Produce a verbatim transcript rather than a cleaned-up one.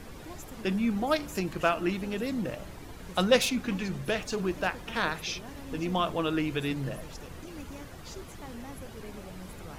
then you might think about leaving it in there. Unless you can do better with that cash, then you might want to leave it in there.